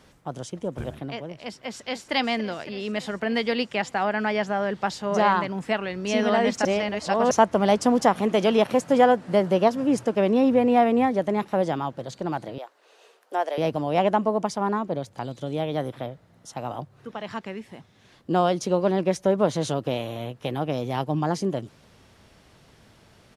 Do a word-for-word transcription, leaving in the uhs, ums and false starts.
a otro sitio, porque es que no puedes. Es, es, es tremendo, y me sorprende, Yoli, que hasta ahora no hayas dado el paso ya. en denunciarlo, el miedo, sí, en estar en esa cosa. Exacto, me lo ha dicho mucha gente. Yoli, es que esto ya lo, desde que has visto que venía y venía y venía, ya tenías que haber llamado, pero es que no me atrevía. No me atrevía, y como veía que tampoco pasaba nada, pero hasta el otro día que ya dije, se ha acabado. ¿Tu pareja qué dice? No, el chico con el que estoy, pues eso, que, que no, que ya con malas intenciones.